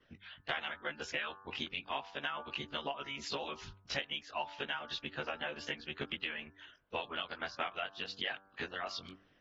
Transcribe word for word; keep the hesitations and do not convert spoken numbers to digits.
dynamic render scale, we're keeping off for now. We're keeping a lot of these sort of techniques off for now, just because I know there's things we could be doing, but we're not going to mess about that just yet, because there are some